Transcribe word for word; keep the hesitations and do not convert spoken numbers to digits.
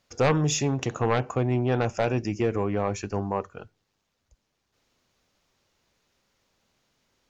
اقدام میشیم که کمک کنیم یه نفر دیگه رویاهاشو دنبال کنه.